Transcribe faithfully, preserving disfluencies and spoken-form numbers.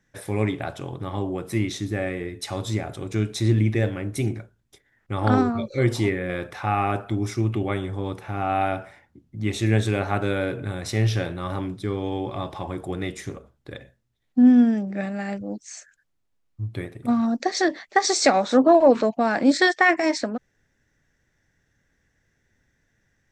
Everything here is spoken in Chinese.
佛罗里达州，然后我自己是在乔治亚州，就其实离得也蛮近的。然后我的嗯二姐她读书读完以后，她也是认识了她的呃先生，然后他们就呃跑回国内去了。对，嗯，原来如此。嗯对的呀。哦，但是但是小时候的话，你是大概什么